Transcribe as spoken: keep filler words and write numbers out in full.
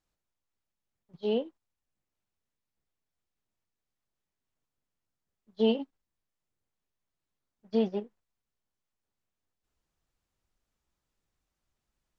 जी। जी। जी। जी।